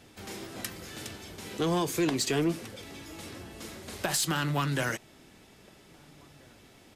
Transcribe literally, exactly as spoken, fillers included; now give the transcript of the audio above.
No hard feelings, Jamie. Best man wonder.